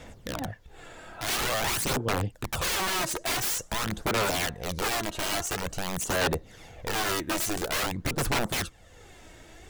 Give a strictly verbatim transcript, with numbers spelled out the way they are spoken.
Yeah. Uh, so, Carlos S on Twitter at Graham Channel seventeen said, anyway, this is, I put this one first.